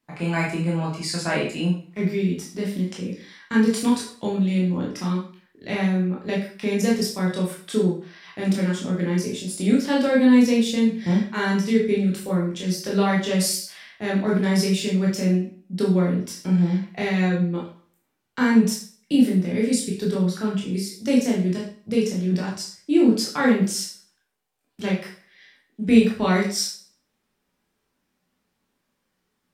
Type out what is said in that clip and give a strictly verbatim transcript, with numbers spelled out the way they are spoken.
Again, I think in multi-society. Agreed, definitely. And it's not only in Malta. Um, like K N Z is part of two international organizations, the Youth Health Organization mm-hmm. and the European Youth Forum, which is the largest um, organization within the world. Mm-hmm. Um, and even there, if you speak to those countries, they tell you that they tell you that youth aren't like big parts